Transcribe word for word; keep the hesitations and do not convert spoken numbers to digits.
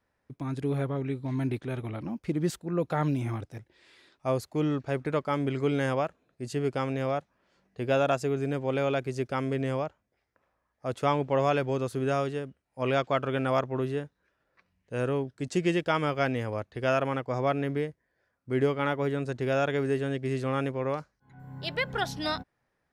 पाँच रु हेबा बोली गवर्नमेंट डिक्लेयर कलान फिर भी स्कूल रो काम नहीं हमार तेल आ स्कूल फाइव टी रो काम बिल्कुल नहीं हबार किसी भी काम नहीं हबार ठिकादार आसिक दिने बोले वाला किसी काम भी नहीं हबार आ छुआ को पढ़वाले बहुत असुविधा हो जाए अलग क्वार्टर के नेबार पड़ुचे तेरो किसी किसी काम एका नहीं हबार ठिकादार माने कहबार नहीं भी वीडियो काना कहिजन से ठिकादार के भी देजन किसी जना नहीं पड़वा एबे प्रश्न